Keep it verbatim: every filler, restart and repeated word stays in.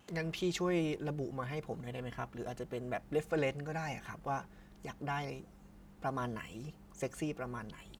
งั้นพี่ช่วยระบุมาให้ผมหน่อยได้ไหมครับหรืออาจจะเป็นแบบ reference ก็ได้ครับว่าอยากได้ประมาณไหนเซ็กซี่ประมาณไหน